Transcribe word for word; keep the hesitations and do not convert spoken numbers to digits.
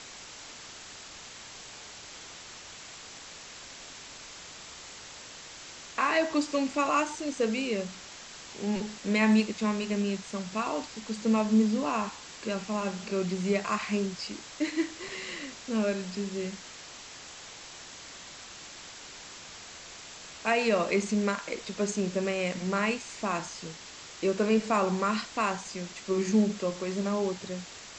Ah, eu costumo falar assim, sabia? Um- minha amiga, tinha uma amiga minha de São Paulo que costumava me zoar, que ela falava que eu dizia a rente na hora de dizer. Aí, ó, esse, ma- é, tipo assim, também é mais fácil. Eu também falo mar fácil, tipo, eu junto a coisa na outra.